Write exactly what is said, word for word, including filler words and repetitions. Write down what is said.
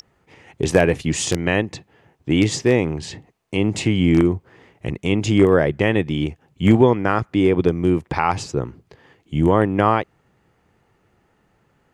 is that if you cement these things into you and into your identity, you will not be able to move past them. You are not